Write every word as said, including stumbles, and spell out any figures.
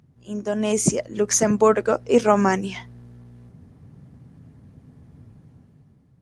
Indonesia, Luxemburgo y Rumania.